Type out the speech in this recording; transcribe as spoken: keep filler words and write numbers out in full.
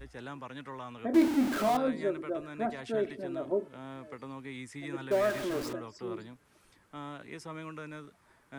ചെല്ലാൻ പറഞ്ഞിട്ടുള്ളതാണെന്നൊക്കെ ഞാൻ പെട്ടെന്ന് തന്നെ ക്യാഷ്വാലിറ്റി ചെന്ന് പെട്ടെന്ന് നോക്കി ഇ സി ജി നല്ല ഡോക്ടർ പറഞ്ഞു. ഈ സമയം കൊണ്ട് തന്നെ